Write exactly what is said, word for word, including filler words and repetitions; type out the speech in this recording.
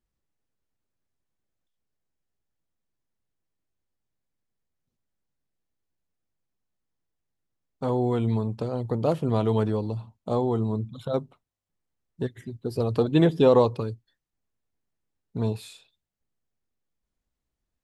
اول منتخب كنت عارف المعلومه دي والله. اول منتخب يكسب كاس العالم. طب اديني اختيارات طيب. ماشي.